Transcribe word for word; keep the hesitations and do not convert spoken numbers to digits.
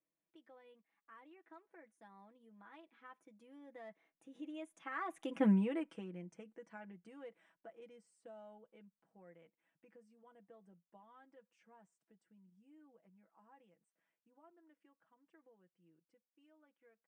Be going out of your comfort zone, you might have to do the tedious task and communicate and take the time to do it, but it is so important because you want to build a bond of trust between you and your audience. You want them to feel comfortable with you, to feel like you're a